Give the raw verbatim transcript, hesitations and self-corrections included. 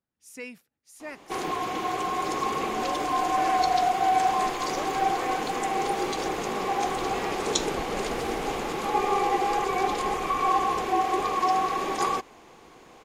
safe sex.